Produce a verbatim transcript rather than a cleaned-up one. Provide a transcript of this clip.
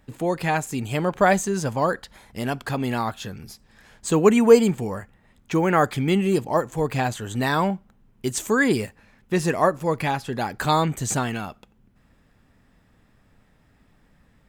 forecasting hammer prices of art and upcoming auctions. So what are you waiting for? Join our community of art forecasters now. It's free. Visit art forecaster dot com to sign up.